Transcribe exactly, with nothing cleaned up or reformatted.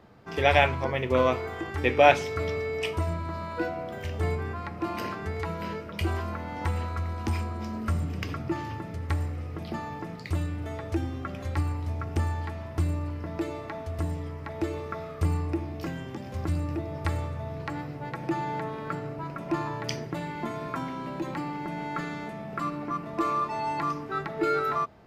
Silakan komen di bawah, bebas.